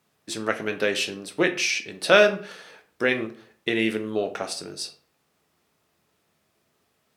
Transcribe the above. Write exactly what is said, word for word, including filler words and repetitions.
and recommendations, which in turn bring in even more customers.